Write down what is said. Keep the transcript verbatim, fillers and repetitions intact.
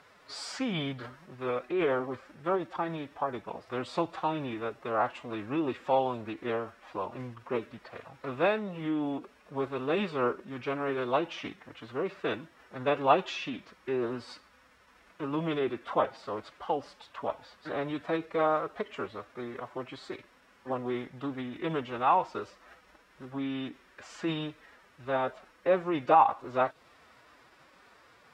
seed the air with very tiny particles. They're so tiny that they're actually really following the airflow in great detail. Then you, with a laser, you generate a light sheet, which is very thin, and that light sheet is illuminated twice, so it's pulsed twice. And you take uh, pictures of, the, of what you see. When we do the image analysis, we see that every dot is actually